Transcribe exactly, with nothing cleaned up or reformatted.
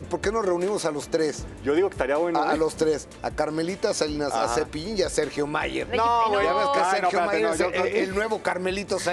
¿Por qué nos reunimos a los tres? Yo digo que estaría bueno. A, ¿eh? a los tres. A Carmelita Salinas, Ajá. a Cepillín y a Sergio Mayer. No, no, ya ves que Sergio no, Mayer no, es el, el nuevo Carmelito Salinas.